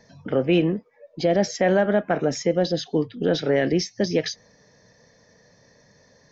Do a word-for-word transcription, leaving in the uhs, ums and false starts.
Rodin ja era cèlebre per les seves escultures realistes i expressionistes.